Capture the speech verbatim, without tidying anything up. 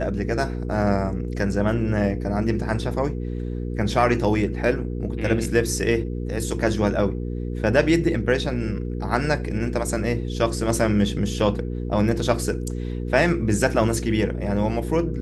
قبل كده. آم، كان زمان، آه، كان عندي امتحان شفوي. كان شعري طويل حلو، وكنت لابس امم. لبس ايه تحسه كاجوال قوي. فده بيدي امبريشن عنك ان انت مثلا ايه شخص مثلا مش مش شاطر، او ان انت شخص فاهم، بالذات لو ناس كبيره. يعني هو المفروض